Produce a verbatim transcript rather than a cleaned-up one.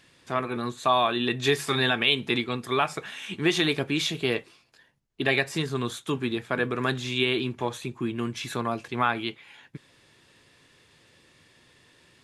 Pensavano che, non so, li leggessero nella mente, li controllassero. Invece lei capisce che i ragazzini sono stupidi e farebbero magie in posti in cui non ci sono altri maghi.